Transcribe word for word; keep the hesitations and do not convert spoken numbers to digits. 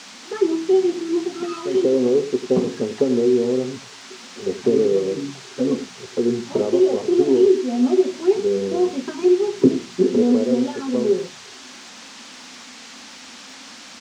Estamos descansando ahí ahora, después de hacer un trabajo activo de preparar el pescado.